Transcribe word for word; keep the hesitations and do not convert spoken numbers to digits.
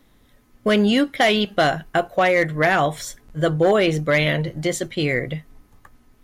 When Yucaipa acquired Ralph's, the Boys brand disappeared.